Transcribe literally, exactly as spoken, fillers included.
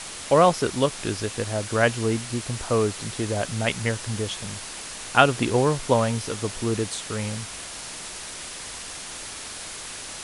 or else it looked as if it had gradually decomposed into that nightmare condition, out of the overflowings of the polluted stream.